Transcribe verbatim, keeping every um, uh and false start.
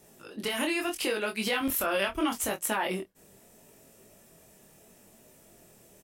Det hade ju varit kul att jämföra på något sätt så här.